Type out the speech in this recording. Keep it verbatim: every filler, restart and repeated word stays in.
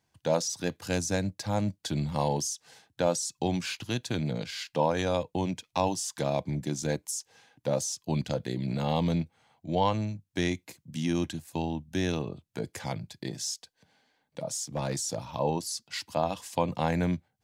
das Repräsentantenhaus, das umstrittene Steuer- und Ausgabengesetz, das unter dem Namen One Big Beautiful Bill bekannt ist. Das Weiße Haus sprach von einem